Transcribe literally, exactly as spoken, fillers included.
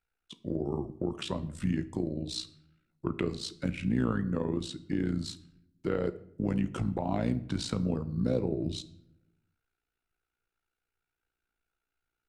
or works on vehicles or does engineering knows is that when you combine dissimilar metals,